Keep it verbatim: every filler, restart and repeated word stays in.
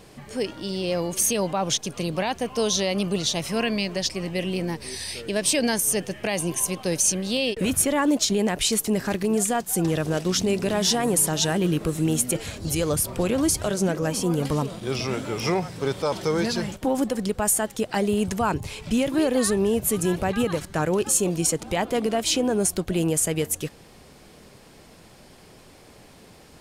И все у бабушки три брата тоже, они были шоферами, дошли до Берлина. И вообще у нас этот праздник святой в семье. Ветераны, члены общественных организаций, неравнодушные горожане сажали липы вместе. Дело спорилось, разногласий не было. Держу, держу, притаптывайте. Поводов для посадки аллеи два. Первый, разумеется, День Победы. Второй – семьдесят пятая годовщина наступления советских